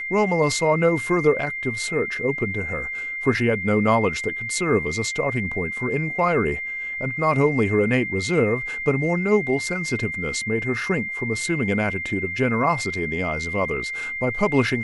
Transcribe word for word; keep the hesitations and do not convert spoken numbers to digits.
Romola saw no further active search open to her, for she had no knowledge that could serve as a starting point for inquiry, and not only her innate reserve, but a more noble sensitiveness made her shrink from assuming an attitude of generosity in the eyes of others by publishing